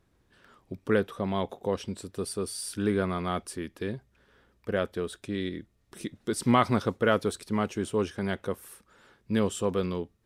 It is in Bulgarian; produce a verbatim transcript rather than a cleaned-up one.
оплетоха малко кошницата с Лига на нациите, приятелски, смахнаха приятелските мачове и сложиха някакъв не особено